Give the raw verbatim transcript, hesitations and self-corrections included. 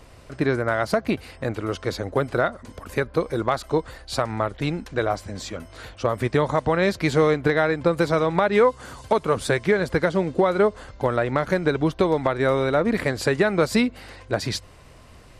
mártires de Nagasaki, entre los que se encuentra, por cierto, el vasco San Martín de la Ascensión. Su anfitrión japonés quiso entregar entonces a don Mario otro obsequio, en este caso un cuadro con la imagen del busto bombardeado de la Virgen, sellando así las historias